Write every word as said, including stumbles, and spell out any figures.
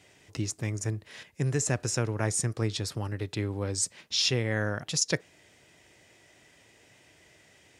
these things. And in this episode, what I simply just wanted to do was share just a